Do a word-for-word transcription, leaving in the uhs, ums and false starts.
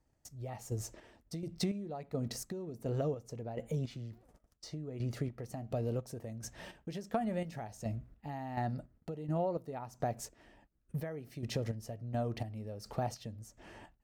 yeses. Do, do you like going to school was the lowest at about eighty-two, eighty-three percent by the looks of things, which is kind of interesting. Um, but in all of the aspects, very few children said no to any of those questions.